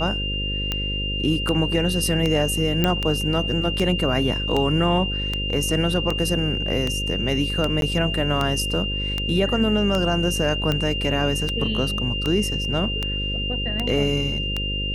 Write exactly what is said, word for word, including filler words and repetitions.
y como que uno se hace una idea así de no, pues no, no quieren que vaya, o no, este, no sé por qué se, este, me dijo, me dijeron que no a esto, y ya cuando uno es más grande se da cuenta de que era a veces por sí. cosas como tú dices, ¿no? Pues tenemos... Eh,